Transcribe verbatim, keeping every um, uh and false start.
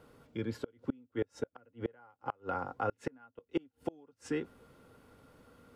il ristori quinquies arriverà alla, al Senato e forse